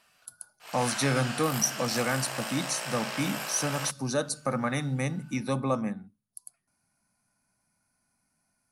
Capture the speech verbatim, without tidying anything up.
Els gegantons o gegants petits del pi són exposats permanentment i doblement.